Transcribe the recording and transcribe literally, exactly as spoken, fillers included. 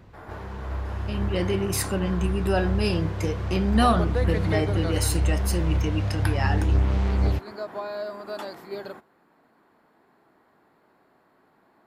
Quindi aderiscono individualmente e non per mezzo di associazioni territoriali.